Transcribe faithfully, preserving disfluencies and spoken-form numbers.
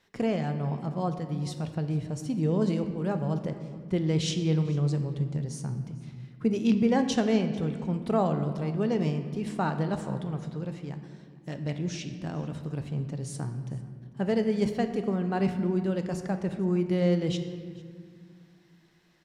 creano a volte degli sfarfallii fastidiosi oppure a volte delle scie luminose molto interessanti. Quindi il bilanciamento, il controllo tra i due elementi fa della foto una fotografia eh, ben riuscita o una fotografia interessante. Avere degli effetti come il mare fluido, le cascate fluide, le